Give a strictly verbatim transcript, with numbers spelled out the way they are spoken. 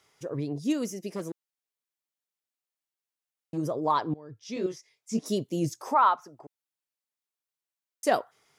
are being used is because use a lot more juice to keep these crops. So